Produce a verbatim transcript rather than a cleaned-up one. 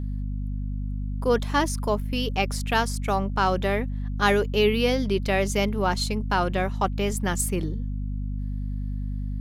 Kothas coffee extra strong powder আৰু Ariel detergent ৱাশ্বিং powder সতেজ নাছিল।